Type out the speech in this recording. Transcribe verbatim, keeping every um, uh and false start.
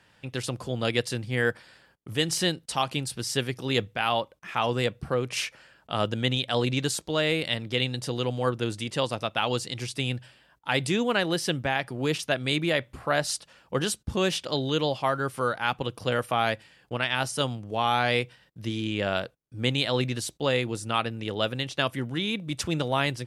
I think there's some cool nuggets in here. Vincent talking specifically about how they approach uh, the mini L E D display and getting into a little more of those details. I thought that was interesting. I do, when I listen back, wish that maybe I pressed or just pushed a little harder for Apple to clarify when I asked them why the uh, mini L E D display was not in the eleven inch. Now, if you read between the lines